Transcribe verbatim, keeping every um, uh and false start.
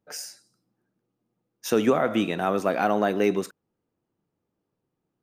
So you are vegan. I was like, I don't like labels.